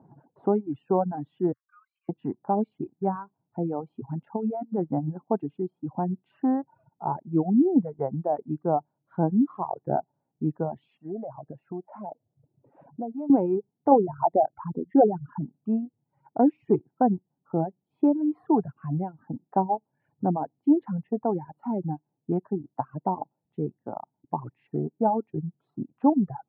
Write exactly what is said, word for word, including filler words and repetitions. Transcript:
所以说呢，是高血脂、高血压，还有喜欢抽烟的人，或者是喜欢吃啊油腻的人的一个很好的一个食疗的蔬菜。那因为豆芽的它的热量很低，而水分和纤维素的含量很高，那么经常吃豆芽菜呢，也可以达到这个保持标准体重的